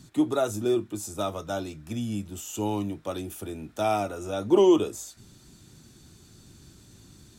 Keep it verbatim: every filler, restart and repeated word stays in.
que o brasileiro precisava da alegria e do sonho para enfrentar as agruras.